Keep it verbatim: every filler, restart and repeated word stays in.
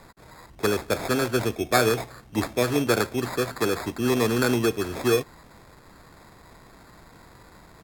que les persones desocupades disposin de recursos que les situïn en una millor posició